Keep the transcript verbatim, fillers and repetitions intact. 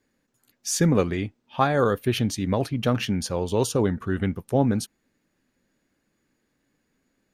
Similarly, higher efficiency multi-junction cells also improve in performance.